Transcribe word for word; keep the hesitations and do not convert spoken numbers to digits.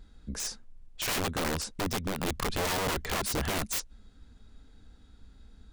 shouted the girls, indignantly putting on their coats and hats.